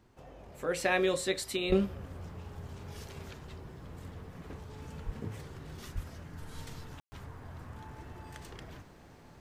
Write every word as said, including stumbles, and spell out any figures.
First Samuel sixteen.